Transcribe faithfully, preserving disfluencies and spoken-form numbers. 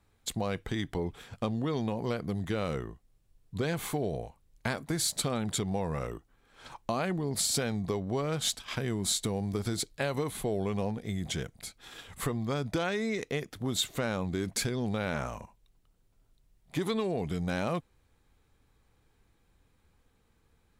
my people and will not let them go. Therefore, at this time tomorrow, I will send the worst hailstorm that has ever fallen on Egypt, from the day it was founded till now. Give an order now